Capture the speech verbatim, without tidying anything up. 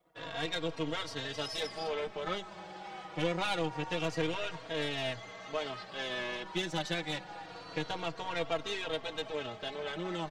Eh, hay que acostumbrarse, es así el fútbol hoy por hoy. Pero es raro, festejas el gol, eh, bueno, eh, piensa ya que, que estás más cómodo en el partido y de repente bueno, te anulan uno.